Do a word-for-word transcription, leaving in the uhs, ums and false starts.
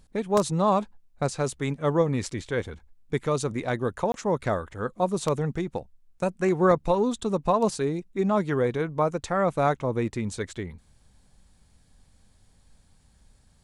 It was not, as has been erroneously stated, because of the agricultural character of the Southern people that they were opposed to the policy inaugurated by the Tariff Act of eighteen sixteen.